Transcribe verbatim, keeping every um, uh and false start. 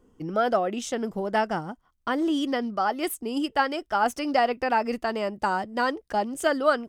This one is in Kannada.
ಸಿನ್ಮಾದ್ ಆಡಿಷನ್‌ಗ್ ಹೋದಾಗ ಅಲ್ಲಿ ನನ್ ಬಾಲ್ಯದ್ ಸ್ನೇಹಿತನೇ ಕಾಸ್ಟಿಂಗ್ ಡೈರೆಕ್ಟರ್ ಆಗಿರ್ತಾನೆ ಅಂತ ನಾನ್ ಕನ್ಸಲ್ಲೂ ಅನ್ಕೊಂಡಿರ್ಲಿಲ್ಲ.